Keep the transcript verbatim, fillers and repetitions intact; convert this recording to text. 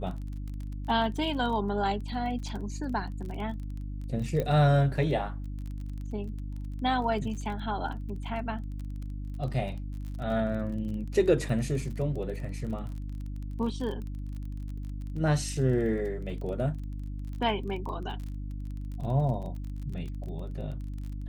吧。呃，这一轮我们来猜城市吧，怎么样？城市，嗯，可以啊。行，那我已经想好了，你猜吧。OK，嗯，这个城市是中国的城市吗？不是。那是美国的？对，美国的。哦，美国的。